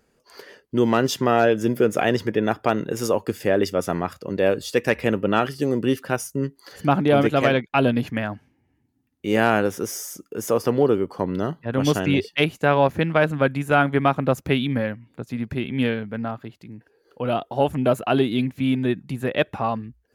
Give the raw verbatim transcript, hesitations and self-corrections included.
Nur manchmal sind wir uns einig mit den Nachbarn, ist es auch gefährlich, was er macht. Und er steckt halt keine Benachrichtigung im Briefkasten. Das machen die aber mittlerweile kennen... alle nicht mehr. Ja, das ist, ist aus der Mode gekommen, ne? Ja, du musst die echt darauf hinweisen, weil die sagen, wir machen das per E-Mail, dass sie die per E-Mail benachrichtigen. Oder hoffen, dass alle irgendwie eine, diese App haben.